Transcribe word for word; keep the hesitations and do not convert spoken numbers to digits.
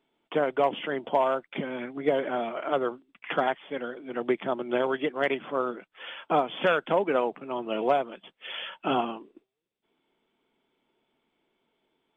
uh, Gulfstream Park. Uh, we got uh, other tracks that are that are becoming there. We're getting ready for uh, Saratoga to open on the eleventh. Um,